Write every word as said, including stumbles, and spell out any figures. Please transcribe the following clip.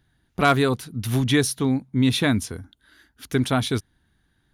prawie od dwudziestu miesięcy. W tym czasie